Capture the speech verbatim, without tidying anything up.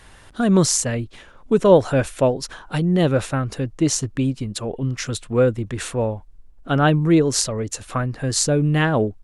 I must say, with all her faults, I never found her disobedient or untrustworthy before, and I'm real sorry to find her so now.